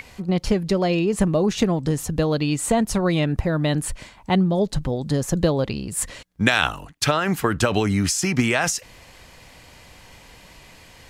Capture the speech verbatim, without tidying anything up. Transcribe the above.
cognitive delays, emotional disabilities, sensory impairments, and multiple disabilities. Now, time for W C B S